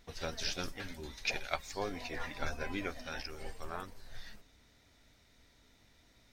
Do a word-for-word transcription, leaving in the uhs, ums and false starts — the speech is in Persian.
متوجه شدم این بود که افرادی که بیادبی را تجربه میکنند